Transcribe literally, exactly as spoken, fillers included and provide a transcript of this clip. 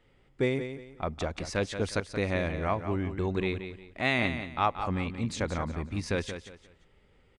पे आप जाके सर्च कर सकते हैं राहुल डोगरे, एंड आप हमें इंस्टाग्राम पे भी सर्च